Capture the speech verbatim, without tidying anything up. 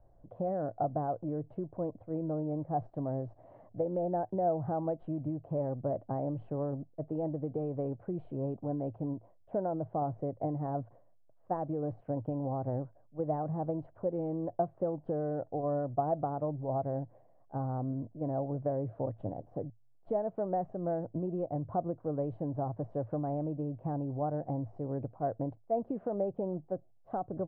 care about your two point three million customers. They may not know how much you do care, but I am sure at the end of the day they appreciate when they can turn on the faucet and have fabulous drinking water without having to put in a filter or buy bottled water. Um, you know, we're very fortunate. So Jennifer Messimer, Media and Public Relations Officer for Miami-Dade County Water and Sewer Department. Thank you for making the topic of